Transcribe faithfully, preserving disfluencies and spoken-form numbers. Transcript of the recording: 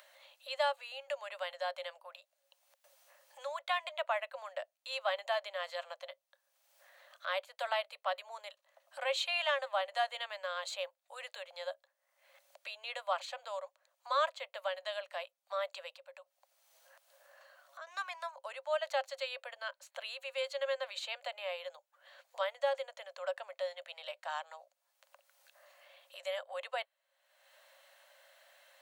ഇതാ വീണ്ടും ഒരു വനിതാ ദിനം കൂടി. നൂറ്റാണ്ടിന്റെ പഴക്കമുണ്ട് ഈ വനിതാ ദിനാചരണത്തിന്. ആയിരത്തി തൊള്ളായിരത്തി പതിമൂന്നിൽ റഷ്യയിലാണ് വനിതാ ദിനം എന്ന ആശയം ഉരുത്തിരിഞ്ഞത്. പിന്നീട് വർഷം തോറും മാർച്ച് എട്ട് വനിതകൾക്കായി മാറ്റിവെക്കപ്പെട്ടു. അന്നും ഇന്നും ഒരുപോലെ ചർച്ച ചെയ്യപ്പെടുന്ന സ്ത്രീ വിവേചനം എന്ന വിഷയം തന്നെയായിരുന്നു വനിതാ ദിനത്തിന് തുടക്കമിട്ടതിന് പിന്നിലെ കാരണവും. ഇതിന് ഒരു